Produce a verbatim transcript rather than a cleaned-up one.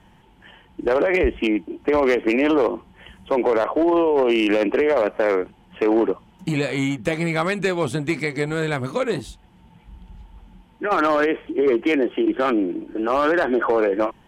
La verdad que si tengo que definirlo, son corajudos y la entrega va a estar seguro. ¿Y, la, y técnicamente vos sentís que, que no es de las mejores? No, no, es eh, tiene, sí, son no de las mejores, no.